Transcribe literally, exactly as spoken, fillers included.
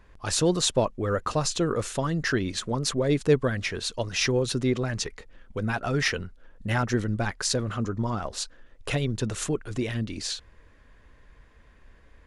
I saw the spot where a cluster of fine trees once waved their branches on the shores of the Atlantic when that ocean, now driven back seven hundred miles, came to the foot of the Andes.